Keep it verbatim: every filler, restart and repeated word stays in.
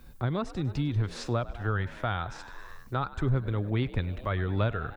I must indeed have slept very fast, not to have been awakened by your letter.